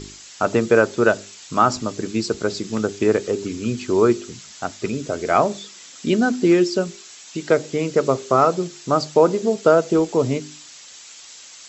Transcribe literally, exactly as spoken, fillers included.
A temperatura máxima prevista para segunda-feira é de vinte e oito a trinta graus. E na terça fica quente e abafado, mas pode voltar a ter ocorrência